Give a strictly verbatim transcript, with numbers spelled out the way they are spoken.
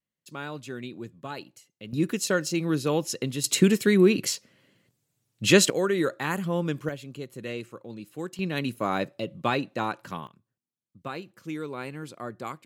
Smile journey with Byte, and you could start seeing results in just two to three weeks. Just order your at-home impression kit today for only fourteen ninety-five at byte dot com. Byte clear liners are doctor